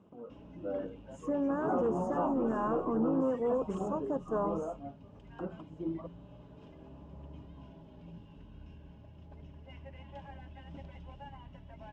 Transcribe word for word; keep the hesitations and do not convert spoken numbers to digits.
Chemin de Cernunard au numéro cent quatorze.